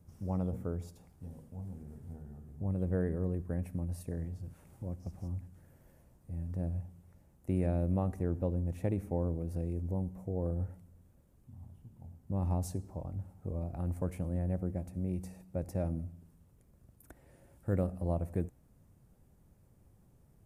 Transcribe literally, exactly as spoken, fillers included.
one of the first. Yeah, one of the very early. One of the very early branch monasteries of Wat Pah Pong. And uh, the uh, monk they were building the chetty for was a Longpo Mahasupon, who uh, unfortunately I never got to meet, but um, heard a, a lot of good